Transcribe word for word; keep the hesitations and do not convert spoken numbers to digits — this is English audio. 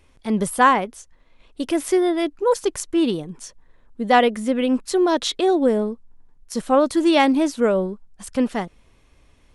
And besides, he considered it most expedient, without exhibiting too much ill will, to follow to the end his role as confessor.